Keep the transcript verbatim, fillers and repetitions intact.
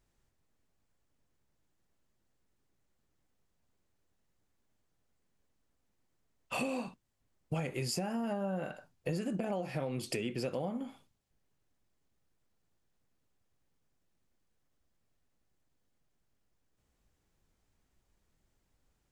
Wait, is that is it the Battle Helm's Deep? Is that the one?